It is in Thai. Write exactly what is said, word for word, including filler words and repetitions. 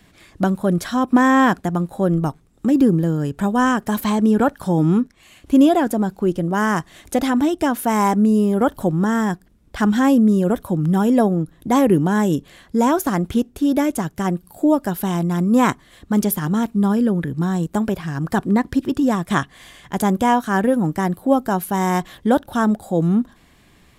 บางคนชอบมากแต่บางคนบอกไม่ดื่มเลยเพราะว่ากาแฟมีรสขมทีนี้เราจะมาคุยกันว่าจะทำให้กาแฟมีรสขมมากทำให้มีรสขมน้อยลงได้หรือไม่แล้วสารพิษที่ได้จากการคั่วกาแฟนั้นเนี่ยมันจะสามารถน้อยลงหรือไม่ต้องไปถามกับนักพิษวิทยาค่ะอาจารย์แก้วคะเรื่องของการคั่วกาแฟลดความขม